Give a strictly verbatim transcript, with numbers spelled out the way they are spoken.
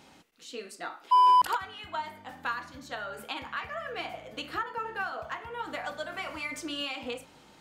shoes, no. Kanye West of fashion shows, and I gotta admit, they kind of gotta go. I don't know, they're a little bit weird to me. His